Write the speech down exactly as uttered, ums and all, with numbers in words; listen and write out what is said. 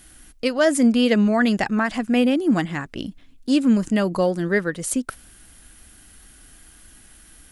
It was indeed a morning that might have made anyone happy, even with no golden river to seek.